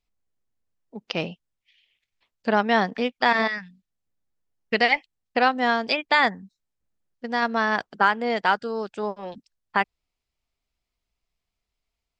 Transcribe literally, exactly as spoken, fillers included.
오케이. 그러면 일단, 그래? 그러면 일단, 그나마 나는, 나도 좀